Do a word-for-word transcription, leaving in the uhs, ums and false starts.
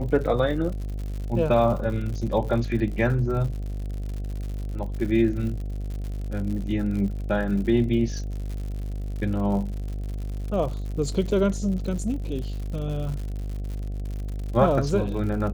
komplett alleine. Und ja. da ähm, sind auch ganz viele Gänse noch gewesen. Äh, mit ihren kleinen Babys. Genau. Ach, das klingt ja ganz, ganz niedlich. Äh, War ja, das sehr, so in der Natur.